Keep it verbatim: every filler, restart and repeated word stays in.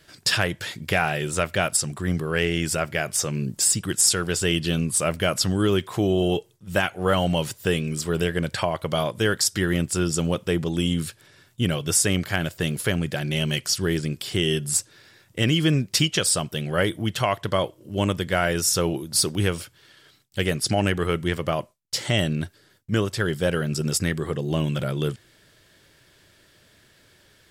type guys. I've got some Green Berets. I've got some Secret Service agents. I've got some really cool, that realm of things where they're going to talk about their experiences and what they believe, you know, the same kind of thing, family dynamics, raising kids, and even teach us something, right? We talked about one of the guys. So, so we have, again, small neighborhood. We have about ten military veterans in this neighborhood alone that I live.